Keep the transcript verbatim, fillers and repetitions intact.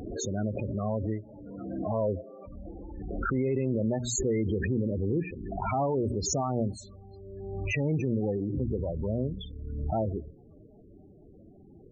It's a nanotechnology of creating the next stage of human evolution. How is the science changing the way we think of our brains? How is it